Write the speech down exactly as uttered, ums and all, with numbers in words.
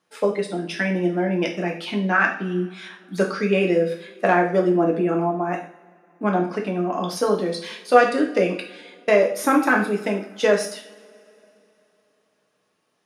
focused on training and learning it that I cannot be the creative that I really want to be on all my, when I'm clicking on all cylinders. So I do think that sometimes we think just